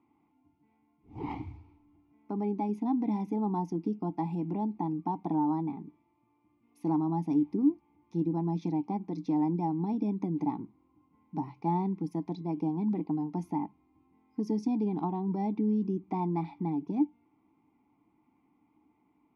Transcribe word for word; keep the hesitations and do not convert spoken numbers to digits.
Pemerintah Islam berhasil memasuki kota Hebron tanpa perlawanan. Selama masa itu, kehidupan masyarakat berjalan damai dan tentram. Bahkan pusat perdagangan berkembang pesat, khususnya dengan orang Badui di Tanah Negev.